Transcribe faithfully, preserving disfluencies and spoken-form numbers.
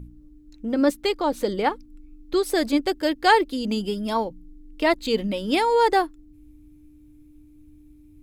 नमस्ते कौसल्या, तुस अजें तक्कर घर की नेईं गेइयां ओ? क्या चिर नेईं ऐ होआ दा ?